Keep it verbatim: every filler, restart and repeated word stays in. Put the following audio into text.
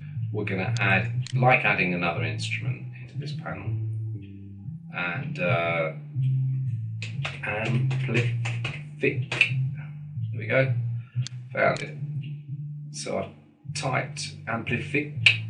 we're going to add, like adding another instrument into this panel, and uh, amplific. There we go. Found it. So I've typed amplific